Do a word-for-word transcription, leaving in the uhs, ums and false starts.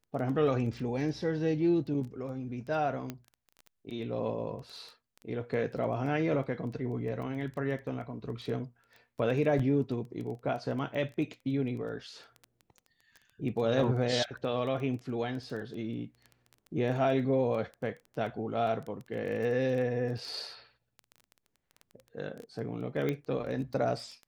por ejemplo, los influencers de YouTube los invitaron y los, y los que trabajan ahí o los que contribuyeron en el proyecto, en la construcción, puedes ir a YouTube y buscar, se llama Epic Universe. Y puedes oh, ver todos los influencers y, y es algo espectacular porque es, eh, según lo que he visto, entras